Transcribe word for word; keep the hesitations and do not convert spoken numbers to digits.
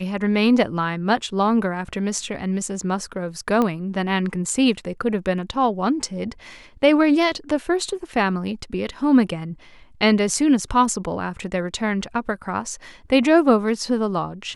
had remained at Lyme much longer after Mister and Missus Musgrove's going than Anne conceived they could have been at all wanted, they were yet the first of the family to be at home again, and as soon as possible after their return to Uppercross, they drove over to the lodge,